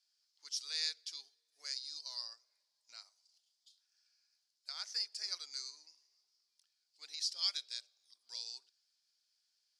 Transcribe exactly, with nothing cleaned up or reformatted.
which led to where you are now. Now, I think Taylor knew when he started that road